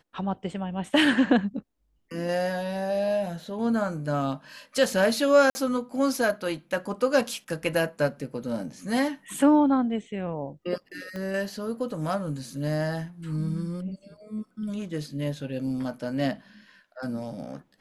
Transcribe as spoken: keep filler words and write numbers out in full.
ハマってしまいました。ええ、そうなんだ。じゃあ最初はそのコンサート行ったことがきっかけだったっていうことなんですね。そうなんですよ。ええ、そういうこともあるんですね。うそうなんーです。ん、いいですね、それもまたね。あの